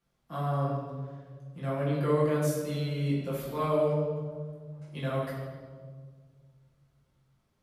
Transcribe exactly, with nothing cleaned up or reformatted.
Um, you know, when you go against the the flow, you know, c